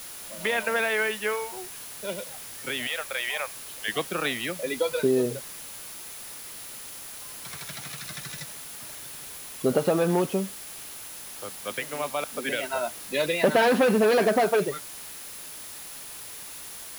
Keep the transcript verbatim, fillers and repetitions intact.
Bien, no me la llevé yo. Revivieron, revivieron. El helicóptero revivió. Helicóptero, sí. Helicóptero. ¿No te asomes mucho? No, no tengo más balas para tirar. No tenía nada. Yo no tenía está nada. Está al frente, se ve en la casa al frente.